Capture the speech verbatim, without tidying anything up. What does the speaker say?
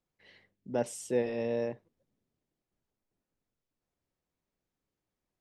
بس آه،